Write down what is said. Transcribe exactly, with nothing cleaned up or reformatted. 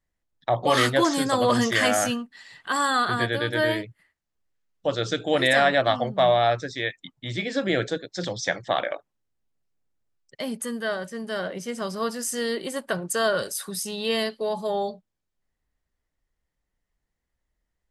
啊，过哇，年要过年吃什么了我很东西啊？开心啊啊，对对对对不对？对对，或者是过年啊就是讲，要拿红包嗯。啊，这些已已经是没有这个这种想法了。哎，真的真的，以前小时候就是一直等着除夕夜过后，